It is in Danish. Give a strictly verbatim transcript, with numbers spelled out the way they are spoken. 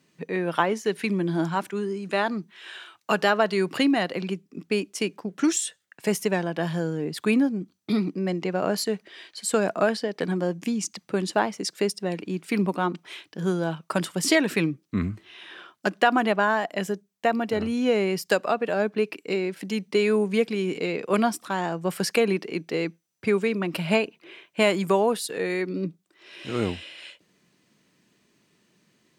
øh, rejse, filmen havde haft ude i verden. Og der var det jo primært L G B T Q plus festivaler, der havde screenet den. Men det var også, så så jeg også, at den har været vist på en schweizisk festival i et filmprogram, der hedder Kontroversielle Film. Mm. Og der måtte jeg bare, altså, der måtte jeg lige øh, stoppe op et øjeblik, øh, fordi det jo virkelig øh, understreger, hvor forskelligt et øh, P O V man kan have her i vores... Øh, jo, jo.